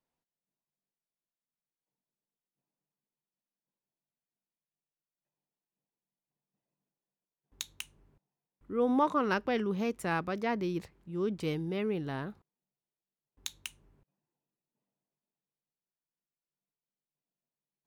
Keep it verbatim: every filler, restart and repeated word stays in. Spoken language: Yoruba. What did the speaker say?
ro mọ́kànlá pẹ̀lú ẹ̀ta àbájáde yóò jẹ́ mẹ́rìnlá.